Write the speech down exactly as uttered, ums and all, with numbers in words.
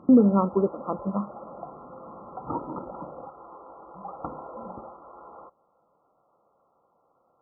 มึงงานกูจะสำคัญใช่ไหม